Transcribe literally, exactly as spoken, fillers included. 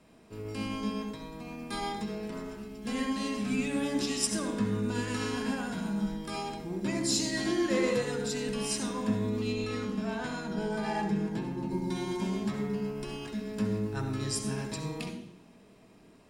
I miss my Tokyo.